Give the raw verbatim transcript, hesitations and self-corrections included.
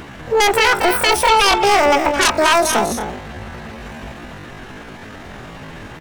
mental and social well-being of the population.